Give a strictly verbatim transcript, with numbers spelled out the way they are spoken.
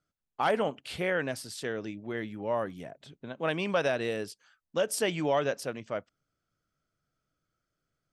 I don't care necessarily where you are yet. And what I mean by that is, let's say you are that seventy-five